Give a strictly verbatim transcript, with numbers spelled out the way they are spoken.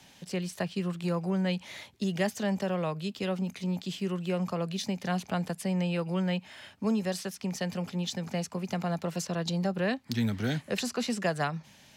specjalista chirurgii ogólnej i gastroenterologii, kierownik Kliniki Chirurgii Onkologicznej, Transplantacyjnej i Ogólnej w Uniwersyteckim Centrum Klinicznym w Gdańsku. Witam pana profesora. Dzień dobry. Dzień dobry. Wszystko się zgadza.